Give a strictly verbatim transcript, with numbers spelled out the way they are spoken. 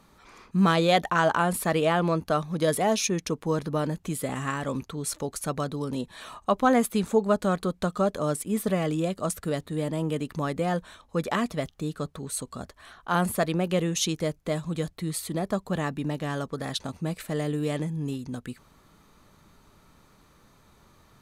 Mayed al-Ansari elmondta, hogy az első csoportban tizenhárom túsz fog szabadulni. A palesztin fogvatartottakat az izraeliek azt követően engedik majd el, hogy átvették a túszokat. Ansari megerősítette, hogy a tűzszünet a korábbi megállapodásnak megfelelően négy napig